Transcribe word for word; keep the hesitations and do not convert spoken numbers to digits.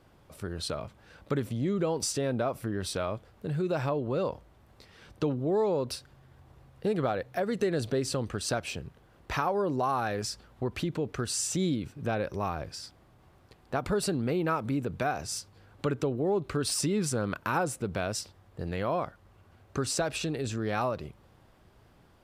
for yourself. But if you don't stand up for yourself, then who the hell will? The world, think about it, everything is based on perception. Power lies where people perceive that it lies. That person may not be the best, but if the world perceives them as the best, then they are. Perception is reality.